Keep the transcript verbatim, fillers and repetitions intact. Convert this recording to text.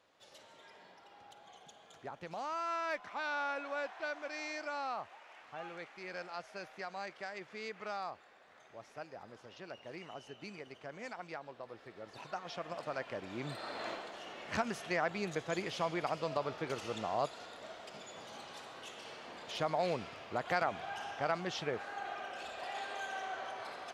بيعطي مايك، حلوة التمريرة، حلوة كتير الاسيست يا مايك يا ايفيبرا. وصل لي عم يسجلها كريم عز الدين يلي كمان عم يعمل دبل فيجرز. إحدى عشرة نقطة لكريم. خمس لاعبين بفريق الشامبيون عندهم دبل فيجرز بالنقاط. شمعون لكرم، كرم مشرف